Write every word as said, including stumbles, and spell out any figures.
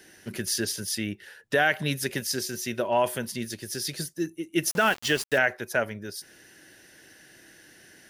consistency. Dak needs the consistency. The offense needs the consistency because it, it's not just Dak that's having this